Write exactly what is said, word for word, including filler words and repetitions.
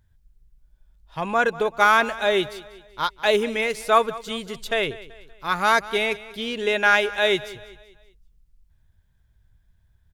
हमर दोकान अछि आ एहिमे सब चीज छै, अहाँकेँ की लेनाइ अछि?